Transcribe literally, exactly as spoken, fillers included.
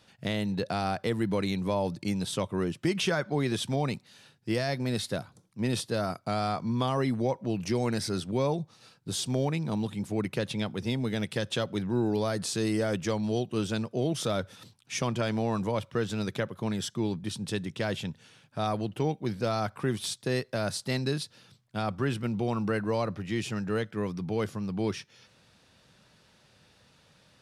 and uh, everybody involved in the Socceroos. Big show for you this morning. The Ag Minister, Minister uh, Murray Watt, will join us as well this morning. I'm looking forward to catching up with him. We're going to catch up with Rural Aid C E O John Walters and also Shante Moran, Vice President of the Capricornia School of Distance Education. Uh, we'll talk with uh, Kriv St- uh, Stenders, uh, Brisbane born and bred writer, producer and director of The Boy from the Bush.